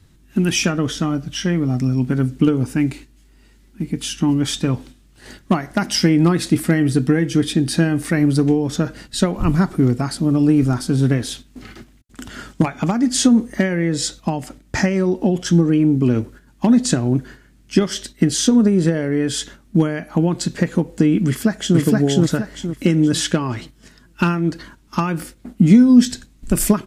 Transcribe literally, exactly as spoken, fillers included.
And the shadow side of the tree will add a little bit of blue, I think, make it stronger still. Right, that tree nicely frames the bridge, which in turn frames the water, so I'm happy with that. I'm going to leave that as it is. Right, I've added some areas of pale ultramarine blue on its own, just in some of these areas where I want to pick up the reflection of reflection, the water reflection, reflection. in the sky. And I've used the flat